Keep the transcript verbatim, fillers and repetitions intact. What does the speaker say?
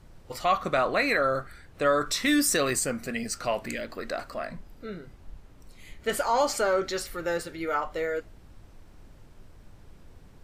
we'll talk about later, there are two silly symphonies called The Ugly Duckling. Mm. This also, just for those of you out there,